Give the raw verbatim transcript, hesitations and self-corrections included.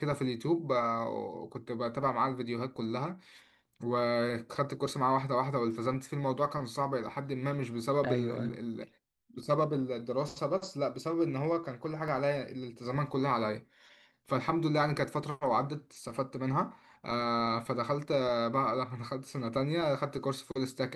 كده في اليوتيوب، آه، وكنت بتابع معاه الفيديوهات كلها، وخدت الكورس معاه واحدة واحدة والتزمت فيه. الموضوع كان صعب إلى حد ما، مش بسبب ال... ايوه، ايوه. ال... ال... بسبب الدراسة بس، لا، بسبب إن هو كان كل حاجة عليا، الالتزامات كلها عليا. فالحمد لله يعني، كانت فترة وعدت استفدت منها. آه فدخلت، آه، بقى لما دخلت سنة تانية، خدت كورس فول ستاك